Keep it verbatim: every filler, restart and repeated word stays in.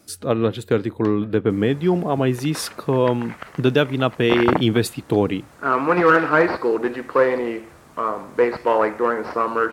al acestui articol de pe Medium a mai zis că dădea vina pe investitorii. Um, when you were in high school, did you play any um, baseball like during the summer?